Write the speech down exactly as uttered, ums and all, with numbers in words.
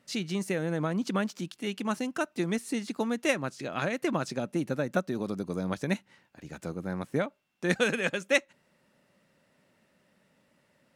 しい人生をね毎日毎日生きていきませんかっていうメッセージ込めて間違あえて間違っていただいたということでございましてね、ありがとうございますよということでまして